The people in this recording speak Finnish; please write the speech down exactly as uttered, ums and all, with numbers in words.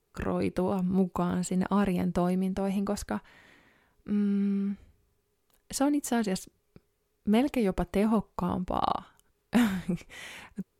integroitua mukaan sinne arjen toimintoihin, koska mm, se on itse asiassa melkein jopa tehokkaampaa